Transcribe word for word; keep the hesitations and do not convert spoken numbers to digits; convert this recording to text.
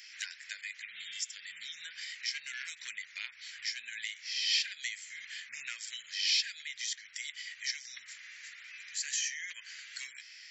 avec le ministre des Mines, je ne le connais pas, je ne l'ai jamais vu, nous n'avons jamais discuté, je vous assure que